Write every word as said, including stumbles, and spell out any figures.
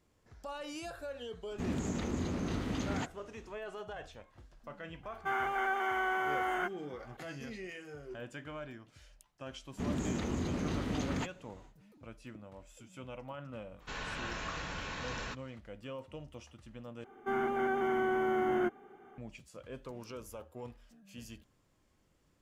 Поехали, блин! Так, смотри, твоя задача. Пока не пахнет. Ой, фу, ну конечно. А я тебе говорил. Так что смотри, тут ничего такого нету противного. Все, все нормальное. Все новенькое. Дело в том, то, что тебе надо мучиться. Это уже закон физики.